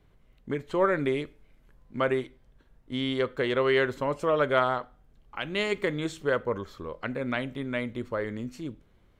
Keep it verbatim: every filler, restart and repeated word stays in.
మీరు చూడండి, మరి ఈ యొక్క ఇరవై ఏడు సంవత్సరాలుగా అనేక న్యూస్ పేపర్స్లో, అంటే నైన్టీన్ నైంటీ ఫైవ్ నుంచి